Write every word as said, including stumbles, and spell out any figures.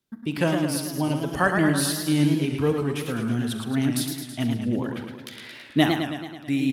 becomes one of the partners in a brokerage firm known as Grant and Ward. Now, the